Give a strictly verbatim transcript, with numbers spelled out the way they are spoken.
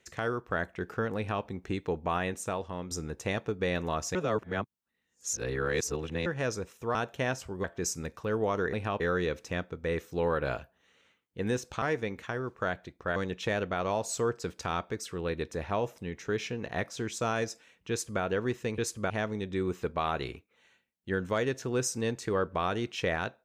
chiropractor currently helping people buy and sell homes in the Tampa Bay and Los Angeles. Has a podcast where we practice in the Clearwater area of Tampa Bay, Florida. In this private chiropractic practice, we're going to chat about all sorts of topics related to health, nutrition, exercise, just about everything, just about having to do with the body. You're invited to listen in to our body chat